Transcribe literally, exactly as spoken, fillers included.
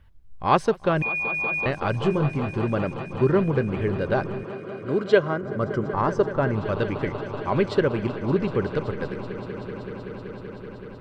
ஆசப் கானின் அர்ஜுமந்தின் திருமணம் குர்ரமுடன் நிகழ்ந்ததால் நூர்ஜஹான் மற்றும் ஆசப் கானின் பதவிகள் அமைச்சரவையில் உறுதிப்படுத்தப்பட்டது.